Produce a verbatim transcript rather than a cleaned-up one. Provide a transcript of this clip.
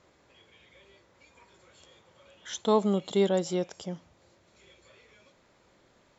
что внутри розетки